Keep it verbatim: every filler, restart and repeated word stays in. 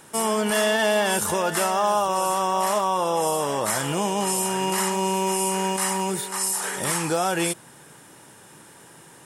خدا هنوز انگاری